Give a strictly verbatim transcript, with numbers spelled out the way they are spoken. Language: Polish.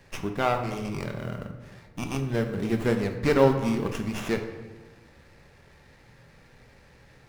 płytami i innym jedzeniem, pierogi oczywiście.